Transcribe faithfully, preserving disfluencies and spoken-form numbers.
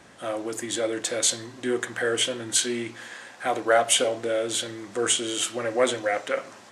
uh, with these other tests and do a comparison and see how the wrap cell does and versus when it wasn't wrapped up.